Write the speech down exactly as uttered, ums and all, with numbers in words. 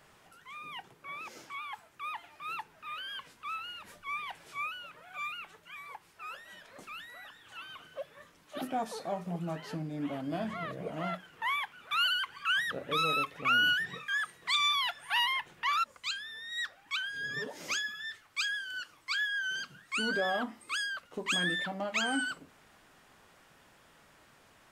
Du darfst auch noch mal zunehmen dann, ne? Ja. Da ist er, der Kleine. Du da, guck mal in die Kamera.